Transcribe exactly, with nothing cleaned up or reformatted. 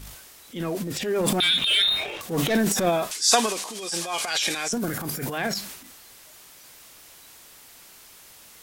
you know, materials. We'll get into some of the kulas involved for Ashkenazim when it comes to glass.